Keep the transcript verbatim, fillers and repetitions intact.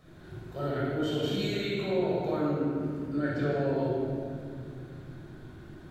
con el recurso hídrico, con nuestro